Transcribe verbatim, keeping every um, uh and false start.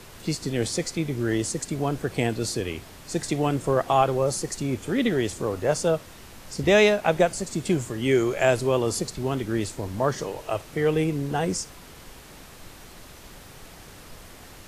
Houston near sixty degrees, sixty-one for Kansas City, sixty-one for Ottawa, sixty-three degrees for Odessa. Sedalia, I've got sixty-two for you, as well as sixty-one degrees for Marshall. A fairly nice